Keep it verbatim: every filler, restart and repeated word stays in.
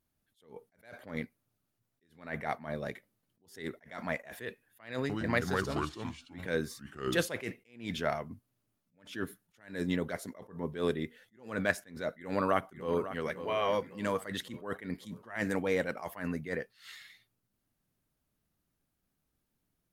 So at that point is when I got my, like, we'll say I got my F it finally in my system, because, because just like in any job, once you're trying to, you know, got some upward mobility, you don't want to mess things up. You don't want to rock the boat. And you're like, well, you know, if I just keep working and keep grinding away at it, I'll finally get it.